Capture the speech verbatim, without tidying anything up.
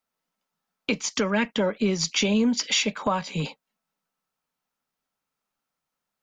Its director is James Shikwati.